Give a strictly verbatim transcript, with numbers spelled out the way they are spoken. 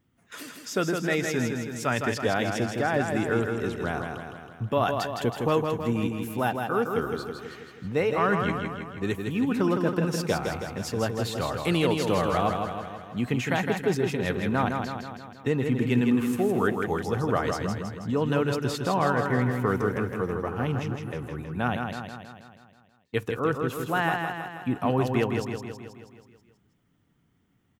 So this Mason scientist guy, he says, guys, the Earth is round. But, to quote the flat earthers, they argue that if you were to look up in the sky and select a star, any old star, Rob, you can track its position every night. Then if you begin to move forward towards the horizon, you'll notice the star appearing further and further behind you every night. If the Earth was flat, you'd always be able to see it.